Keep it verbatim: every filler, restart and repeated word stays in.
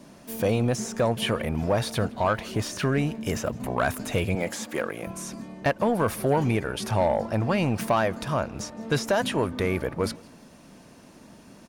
Famous sculpture in Western art history is a breathtaking experience. At over four meters tall and weighing five tons, the Statue of David was